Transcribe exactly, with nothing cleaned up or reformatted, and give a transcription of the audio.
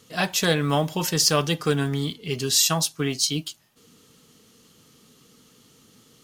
Actuellement professeur d'économie et de sciences politiques.